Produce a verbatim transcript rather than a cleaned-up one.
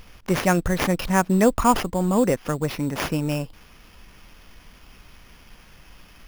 This young person can have no possible motive for wishing to see me.